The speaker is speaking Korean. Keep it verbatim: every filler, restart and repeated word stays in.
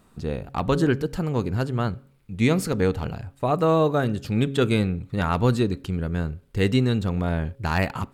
이제 아버지를 뜻하는 거긴 하지만 뉘앙스가 매우 달라요. father가 이제 중립적인 그냥 아버지의 느낌이라면 daddy는 정말 나의